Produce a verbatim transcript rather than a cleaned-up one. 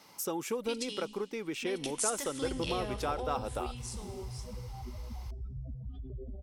સંશોધનની પ્રકૃતિ વિશે મોટા સંદર્ભમાં વિચારતા હતા.